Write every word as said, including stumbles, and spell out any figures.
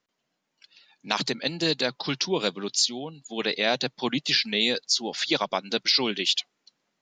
Nach dem Ende der Kulturrevolution wurde er der politischen Nähe zur Viererbande beschuldigt.